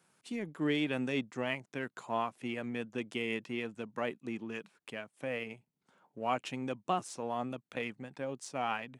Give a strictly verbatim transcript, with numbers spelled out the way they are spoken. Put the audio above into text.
He agreed, and they drank their coffee amid the gaiety of the brightly lit cafe, watching the bustle on the pavement outside.